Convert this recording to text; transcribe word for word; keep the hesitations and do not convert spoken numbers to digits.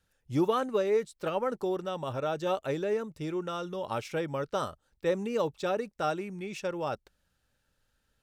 યુવાન વયે જ ત્રાવણકોરના મહારાજા ઐલયમ થીરુનાલનો આશ્રય મળતાં તેમની ઔપચારિક તાલીમની શરૂઆત